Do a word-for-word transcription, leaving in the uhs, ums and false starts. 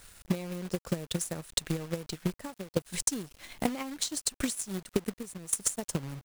Marian declared herself to be already recovered of fatigue and anxious to proceed with the business of settlement.